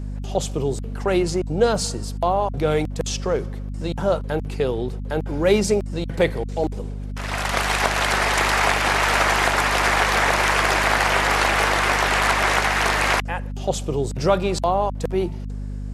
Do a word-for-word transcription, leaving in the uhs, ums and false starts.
Hospitals are crazy. Nurses are going to stroke the hurt and killed and raising the pickle on them. At hospitals, druggies are to be